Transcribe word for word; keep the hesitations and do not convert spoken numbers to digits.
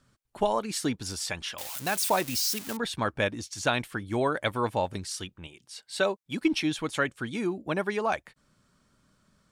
Quality sleep is essential, and that's why the Sleep Number Smart Bed is designed for your ever-evolving sleep needs. So you can choose what's right for you whenever you like.